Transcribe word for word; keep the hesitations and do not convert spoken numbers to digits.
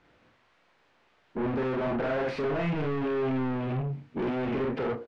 Punto de comprar acciones y, y cripto.